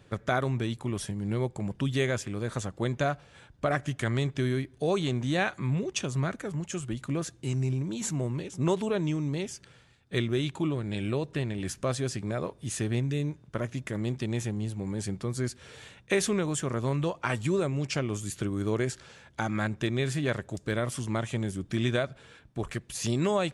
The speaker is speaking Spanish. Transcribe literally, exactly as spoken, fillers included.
tratar un vehículo seminuevo como tú llegas y lo dejas a cuenta, prácticamente hoy, hoy en día muchas marcas, muchos vehículos en el mismo mes, no dura ni un mes el vehículo en el lote, en el espacio asignado y se venden prácticamente en ese mismo mes. Entonces es un negocio redondo, ayuda mucho a los distribuidores a mantenerse y a recuperar sus márgenes de utilidad, porque si no hay